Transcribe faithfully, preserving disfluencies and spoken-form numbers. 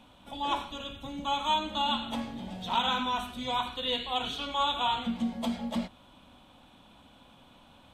Құлақтырып тыңдағанда, жарамас тұяқтырып ыршымаған.